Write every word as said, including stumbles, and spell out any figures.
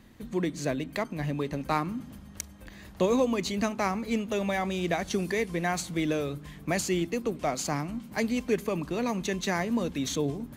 vô địch giải League Cup ngày hai mươi tháng tám. Tối hôm mười chín tháng tám, Inter Miami đã chung kết với Nashville. Messi tiếp tục tỏa sáng, anh ghi tuyệt phẩm cứa lòng chân trái mở tỷ số.